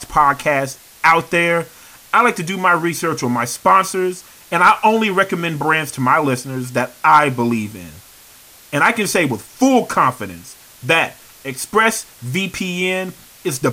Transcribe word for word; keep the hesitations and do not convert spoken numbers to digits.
podcast out there. I like to do my research on my sponsors, and I only recommend brands to my listeners that I believe in. And I can say with full confidence that ExpressVPN is the